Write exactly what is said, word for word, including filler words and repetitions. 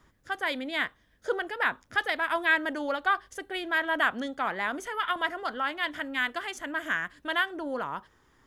เข้าใจไหมเนี่ยคือมันก็แบบเข้าใจป่ะเอางานมาดูแล้วก็สกรีนมาระดับนึงก่อนแล้วไม่ใช่ว่าเอามาทั้งหมดร้อยงานพันงานก็ให้ฉันมาหามานั่งดูหรอ